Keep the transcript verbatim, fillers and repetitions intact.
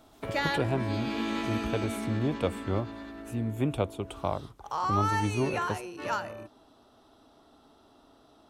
Gute Hemden sind prädestiniert dafür, sie im Winter zu tragen, wenn man sowieso etwas